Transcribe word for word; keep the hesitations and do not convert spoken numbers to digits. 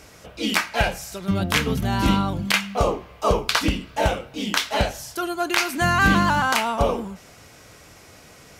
E S. Talking about doodles now. D O O D L E S. Talking about doodles now.